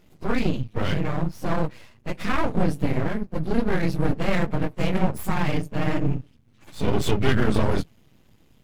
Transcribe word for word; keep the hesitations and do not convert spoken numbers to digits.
three, right. you know, so the count was there, the blueberries were there, but if they don't size, then... So, so bigger is always